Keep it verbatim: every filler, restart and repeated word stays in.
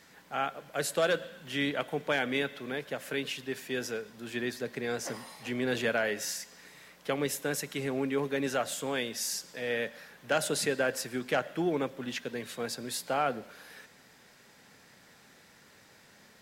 A, a história de acompanhamento, né, que a Frente de Defesa dos Direitos da Criança de Minas Gerais, que é uma instância que reúne organizações é, da sociedade civil que atuam na política da infância no Estado,